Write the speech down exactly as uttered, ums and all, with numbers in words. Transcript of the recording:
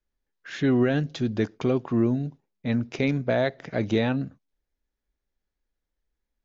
She ran to the cloak-room and came back again.